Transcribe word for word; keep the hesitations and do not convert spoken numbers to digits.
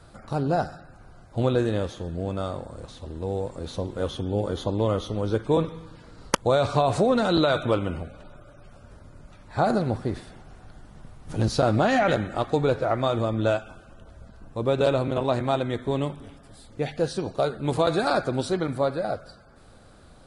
قال لا، هم الذين يصومون ويصلون يصلون يصلون ويصومون ويزكون ويخافون أن لا يقبل منهم. هذا المخيف. فالإنسان ما يعلم أقبلت أعماله أم لا، وبدأ لهم من الله ما لم يكونوا يحتسبوا. مفاجآت، المصيبة المفاجآت.